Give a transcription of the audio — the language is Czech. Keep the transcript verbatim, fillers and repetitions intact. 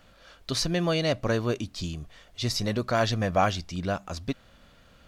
To se mimo jiné projevuje i tím, že si nedokážeme vážit jídla a zbyt